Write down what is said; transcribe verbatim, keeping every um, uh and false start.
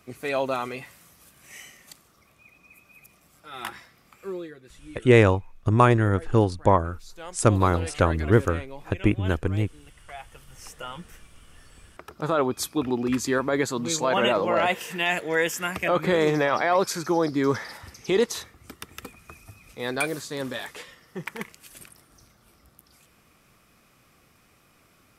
He failed on me. Uh, earlier this year, at Yale, a miner of Hills Bar, some miles down the river, had beaten up a neighbor. I thought it would split a little easier, but I guess it'll just slide right out of the way. I connect, where it's not gonna okay, move. Now Alex is going to hit it, and I'm going to stand back.